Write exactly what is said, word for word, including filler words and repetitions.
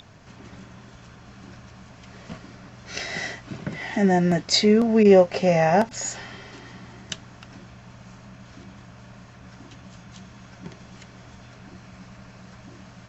And then the two wheel caps.